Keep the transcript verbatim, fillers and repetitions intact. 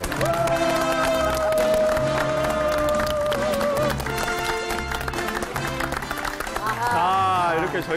자, 이렇게 저희